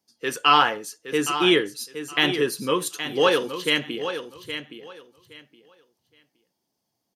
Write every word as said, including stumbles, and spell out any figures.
his eyes, his, his eyes, ears, his and ears, his most and loyal, his most champion. loyal champion.